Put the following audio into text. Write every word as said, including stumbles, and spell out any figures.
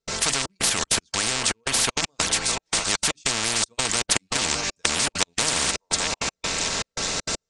for the resources we enjoy so much. Your fishing means all that to you that you don't know.